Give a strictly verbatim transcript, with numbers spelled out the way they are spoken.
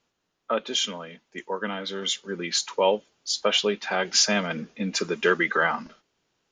Additionally, the organizers released twelve specially tagged salmon into the Derby ground.